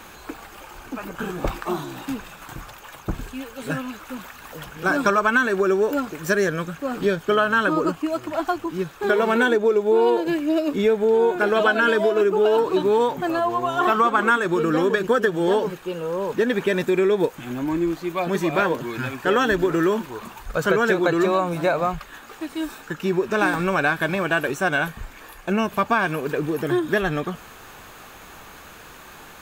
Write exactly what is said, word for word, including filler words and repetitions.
Lại kalau mana lagi buat lebu, serian lo kan? Iya, kalau mana lagi buat lebu? Iya, kalau mana lagi buat lebu? Iya bu, kalau mana lagi buat lebu, ibu? Kalau mana lagi buat dulu, bengkok tu bu. Jadi bikin itu dulu bu. Namanya musibah. Musibah bu. Kalau lagi buat dulu, kalau lagi buat dulu. Bijak bang. Kaki bu tu lah, anu ada, kan ni ada ada isan ada. Anu papa anu ada bu tu lah, biarlah anu kau.